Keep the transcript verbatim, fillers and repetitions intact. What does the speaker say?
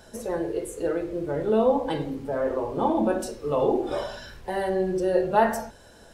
And it's written very low, I mean very low, no, but low. And uh, but